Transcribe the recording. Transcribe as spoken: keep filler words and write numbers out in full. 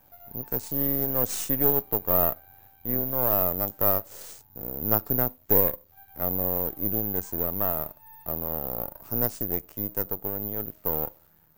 昔の資料とかいうのはなんかなくなってあのいるんですが、まああの話で聞いたところによると、